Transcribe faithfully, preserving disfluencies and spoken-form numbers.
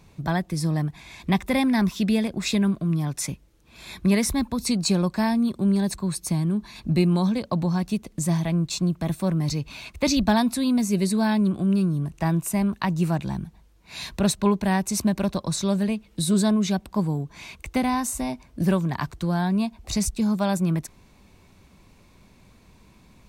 Balety Zolem, na kterém nám chyběli už jenom umělci. Měli jsme pocit, že lokální uměleckou scénu by mohli obohatit zahraniční performeři, kteří balancují mezi vizuálním uměním, tancem a divadlem. Pro spolupráci jsme proto oslovili Zuzanu Žabkovou, která se zrovna aktuálně přestěhovala z Německa.